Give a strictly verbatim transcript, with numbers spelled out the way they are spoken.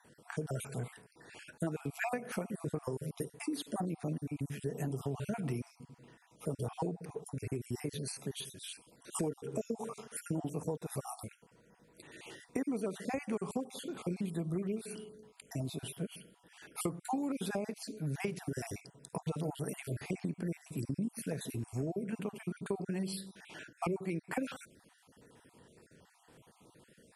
geluisterd. Naar het werk van uw geloof, de inspanning van uw liefde en de volharding van de hoop op de Heer Jezus Christus. Voor het oog van onze God de Vader. Immers als gij door Gods geliefde broeders en zusters verkoren zijt, weten wij, opdat onze evangelieprediking niet slechts in woorden tot u gekomen is, maar ook in kracht